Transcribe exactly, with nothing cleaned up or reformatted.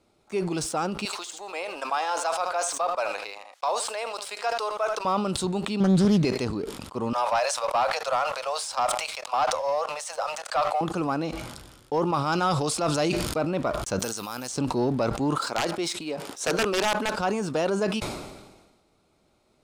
के गुलस्तान की खुशबू में नुमाया इजाफा का सबब बन रहे हैं। हाउस ने मुतफिका तौर पर तमाम मंसूबों की मंजूरी देते हुए कोरोना वायरस वबा के दौरान बिलों सहाफती खिदमात और मिसेज अमजद का अकाउंट खुलवाने और महाना हौसला अफजाई करने पर सदर जमान हसन को भरपूर खराज पेश किया। सदर मेरा अपना खारिज ज़ुबैर रज़ा की